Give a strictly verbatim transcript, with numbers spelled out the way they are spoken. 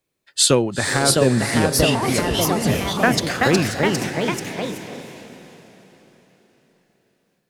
So to have so them be a so that's crazy. That's crazy. That's crazy.